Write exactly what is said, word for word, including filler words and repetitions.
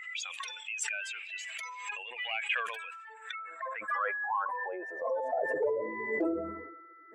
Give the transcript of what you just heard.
or something. But these guys are just a little black turtle with big bright orange blazes on the sides of it.